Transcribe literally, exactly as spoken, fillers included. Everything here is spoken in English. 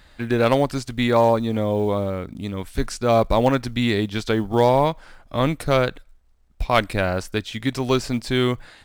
I don't want this to be all, you know, uh, you know, fixed up. I want it to be a just a raw, uncut podcast that you get to listen to.